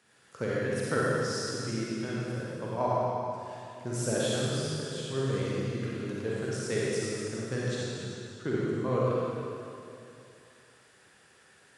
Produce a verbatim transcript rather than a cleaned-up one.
declared its purpose to be the benefit of all. Concessions which were made between the different states of the convention proved the motive.